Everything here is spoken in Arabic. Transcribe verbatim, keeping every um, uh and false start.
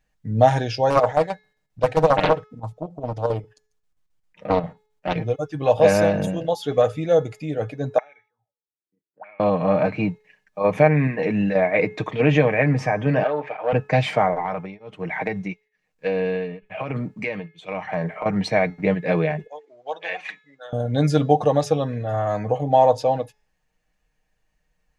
مهري شويه او حاجه، ده كده ايوه يعتبر مفكوك ومتغير. اه ايوه ودلوقتي بالاخص يعني السوق اه المصري بقى فيه لعب كتير، اكيد انت عارف. اه آه، اكيد. هو فعلا الع- التكنولوجيا والعلم ساعدونا قوي في حوار الكشف على العربيات والحاجات دي. آه، الحوار جامد بصراحه، يعني الحوار مساعد جامد قوي يعني. وبرضه آه، في- ممكن ننزل بكره مثلا، نروح المعرض سوا.